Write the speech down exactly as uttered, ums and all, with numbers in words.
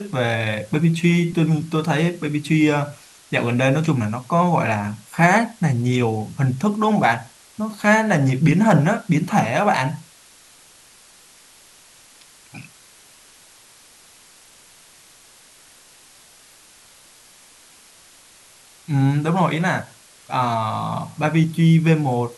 về Baby Tree, tôi tôi thấy Baby Tree ờ, dạo gần đây nói chung là nó có gọi là khá là nhiều hình thức đúng không bạn? Nó khá là nhiều biến hình á, biến thể á bạn. Ừ, đúng rồi, ý là uh, Baby G v một